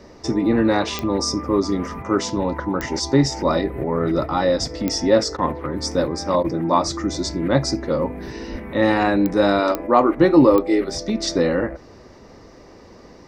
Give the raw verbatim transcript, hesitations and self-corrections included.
to the International Symposium for Personal and Commercial Spaceflight, or the I S P C S conference that was held in Las Cruces, New Mexico. And uh, Robert Bigelow gave a speech there.